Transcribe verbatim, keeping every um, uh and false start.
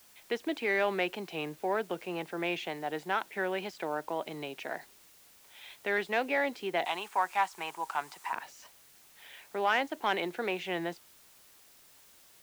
This material may contain forward-looking information that is not purely historical in nature. There is no guarantee that any forecast made will come to pass. Reliance upon information in this